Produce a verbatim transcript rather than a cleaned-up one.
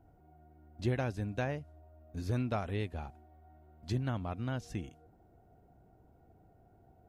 ਜਿਹੜਾ ਜ਼ਿੰਦਾ ਹੈ ਜ਼ਿੰਦਾ ਰਹੇਗਾ, ਜਿੰਨਾ ਮਰਨਾ ਸੀ।